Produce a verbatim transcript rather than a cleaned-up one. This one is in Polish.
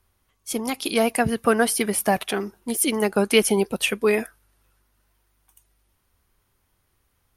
Ziemniaki i jajka w zupełności wystarczą, nic innego w diecie nie potrzebuję.